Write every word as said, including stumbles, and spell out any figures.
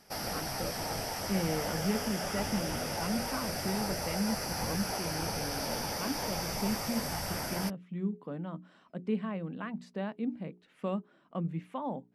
Øh, og virkelig sat nogle stramme krav til, hvordan vi skal omstille øh, brændstoffer til flytrafikken til at flyve grønnere. Og det har jo en langt større impact for, om vi får